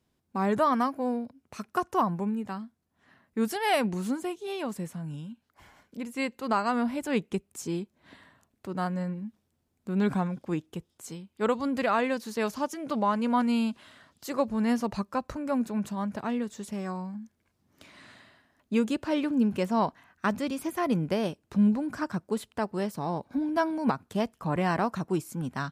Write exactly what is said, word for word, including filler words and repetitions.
말도 안 하고 바깥도 안 봅니다. 요즘에 무슨 색이에요, 세상이. 이제 또 나가면 해져 있겠지. 또 나는 눈을 감고 있겠지. 여러분들이 알려주세요. 사진도 많이 많이 찍어 보내서 바깥 풍경 좀 저한테 알려주세요. 육이팔육 님께서 아들이 세 살인데 붕붕카 갖고 싶다고 해서 홍당무 마켓 거래하러 가고 있습니다.